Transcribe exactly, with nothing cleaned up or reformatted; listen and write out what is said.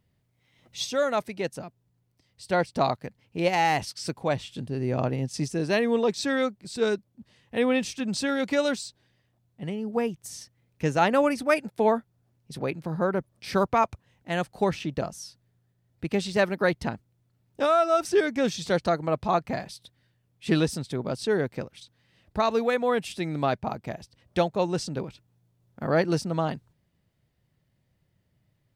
Sure enough, he gets up, starts talking. He asks a question to the audience. He says, anyone like serial, uh, anyone interested in serial killers? And then he waits, because I know what he's waiting for. He's waiting for her to chirp up, and of course she does, because she's having a great time. Oh, I love serial killers. She starts talking about a podcast she listens to about serial killers. Probably way more interesting than my podcast. Don't go listen to it. All right? Listen to mine.